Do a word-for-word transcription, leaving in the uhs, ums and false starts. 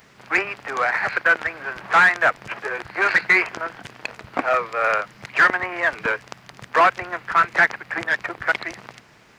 agreed to a half a dozen things and signed up. The unification of, of uh, Germany and the broadening of contacts between our two countries.